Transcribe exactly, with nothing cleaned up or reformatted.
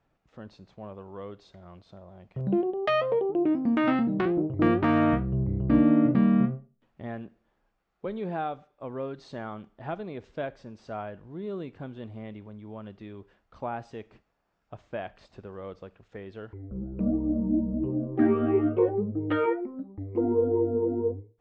for instance, one of the Rhodes sounds I like. And when you have a Rhodes sound, having the effects inside really comes in handy when you want to do classic effects to the Rhodes, like a phaser.